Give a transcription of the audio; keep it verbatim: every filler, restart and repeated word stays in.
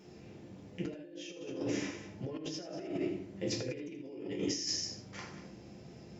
Daniel Shomenov, Monsavi, and spaghetti bolognese.